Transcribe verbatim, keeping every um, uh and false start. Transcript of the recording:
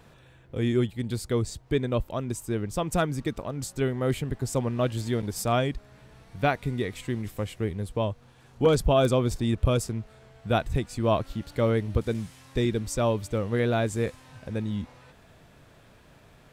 Or you, or you can just go spinning off understeering. Sometimes you get the understeering motion because someone nudges you on the side. That can get extremely frustrating as well. Worst part is obviously the person that takes you out keeps going, but then they themselves don't realize it, and then you